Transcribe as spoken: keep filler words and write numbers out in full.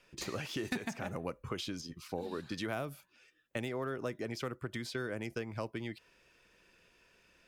Like it, it's kind of what pushes you forward. Did you have any order, like any sort of producer, anything helping you?